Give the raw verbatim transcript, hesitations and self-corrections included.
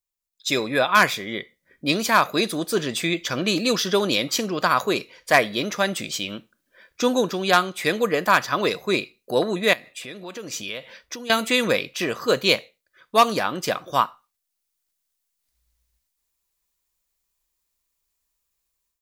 九月二十日，宁夏回族自治区成立六十周年庆祝大会在银川举行。中共中央、全国人大常委会、国务院、全国政协、中央军委致贺电，汪洋讲话。